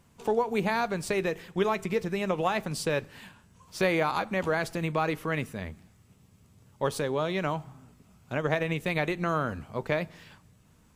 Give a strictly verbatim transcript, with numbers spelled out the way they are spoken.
for what we have and say that we like to get to the end of life and said, say, uh, I've never asked anybody for anything. Or say, well, you know, I never had anything I didn't earn, okay?